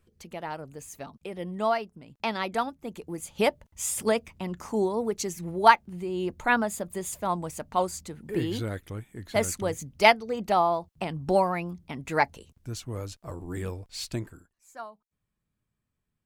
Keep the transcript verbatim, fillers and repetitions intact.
to get out of this film. It annoyed me. And I don't think it was hip, slick, and cool, which is what the premise of this film was supposed to be. Exactly, exactly. This was deadly dull and boring and drecky. This was a real stinker. So...